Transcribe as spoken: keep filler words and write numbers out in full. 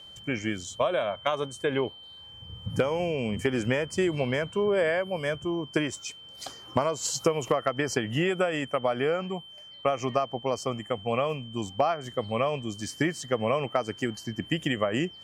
prejuízos. Olha, a casa destelhou. Então, infelizmente, o momento é um momento triste. Mas nós estamos com a cabeça erguida e trabalhando para ajudar a população de Campo Mourão, dos bairros de Campo Mourão, dos distritos de Campo Mourão, no caso aqui o distrito de Piquirivaí.